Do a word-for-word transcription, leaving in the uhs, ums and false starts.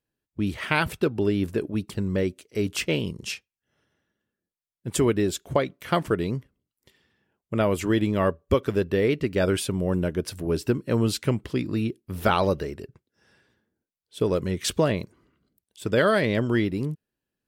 We have to believe that we can make a change. And so it is quite comforting when I was reading our book of the day to gather some more nuggets of wisdom and was completely validated. So let me explain. So there I am reading